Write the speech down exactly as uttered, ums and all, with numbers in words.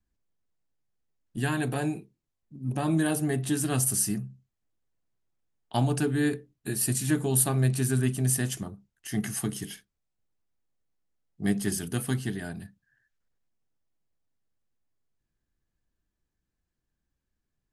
Yani ben ben biraz Medcezir hastasıyım. Ama tabii e, seçecek olsam Medcezir'dekini seçmem. Çünkü fakir. Medcezir'de fakir yani.